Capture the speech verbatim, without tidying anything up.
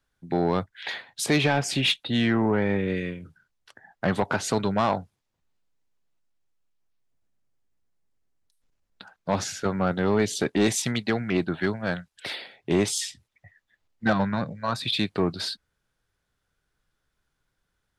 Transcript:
Boa. Você já assistiu é, A Invocação do Mal? Nossa, mano, eu, esse, esse me deu medo, viu, mano? Esse. Não, não, não assisti todos.